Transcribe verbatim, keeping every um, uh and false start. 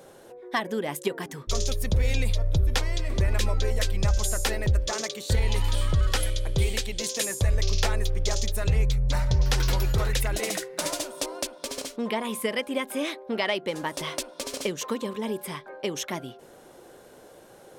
Arduraz jokatu. Kontutzi pili, dena mobilak inapostatzen eta danak iselik. Agirik iristen ez den lekutan ez pilatu itzalik. Mugikor itzalik. Garai zerretiratzea, garaipen bata. Eusko Jaurlaritza, Euskadi.